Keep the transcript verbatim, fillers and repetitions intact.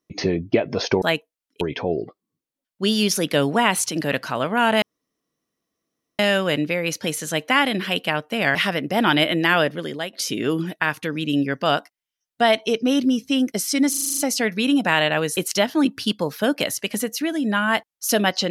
to get the story like, told. We usually go west and go to Colorado and various places like that and hike out there. I haven't been on it, and now I'd really like to after reading your book. But it made me think, as soon as I started reading about it, I was, it's definitely people focused, because it's really not so much an